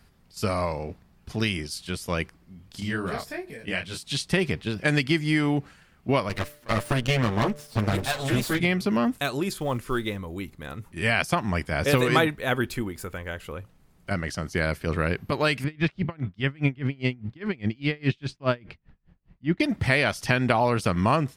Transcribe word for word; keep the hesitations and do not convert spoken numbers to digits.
So please, just like gear just up. Just take it. Yeah, just just take it. Just and they give you what, like a, a free game a month? Sometimes at two least, free games a month? At least one free game a week, man. Yeah, something like that. It, so it, it might every two weeks, I think, actually. That makes sense. Yeah, that feels right. But like they just keep on giving and giving and giving, and E A is just like, you can pay us ten dollars a month